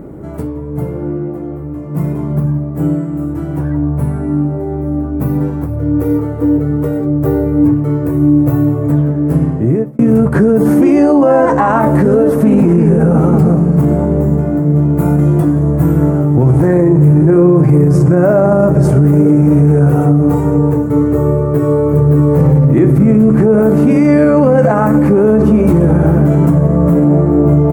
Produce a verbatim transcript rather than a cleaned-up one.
If you could feel what I could feel, well then you know His love is real. If you could hear what I could hear,